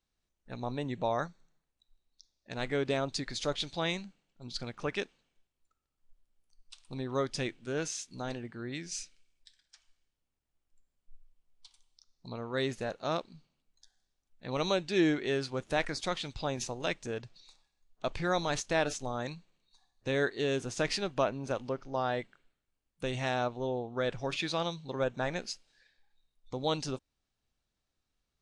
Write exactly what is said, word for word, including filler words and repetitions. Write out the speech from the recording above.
in my menu bar, and I go down to construction plane. I'm just going to click it. Let me rotate this ninety degrees. I'm going to raise that up. And what I'm going to do is, with that construction plane selected, up here on my status line, there is a section of buttons that look like they have little red horseshoes on them, little red magnets. The one to the